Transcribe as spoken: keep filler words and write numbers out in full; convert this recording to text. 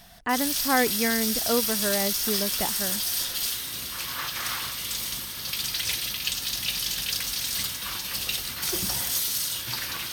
Adam's heart yearned over her as he looked at her.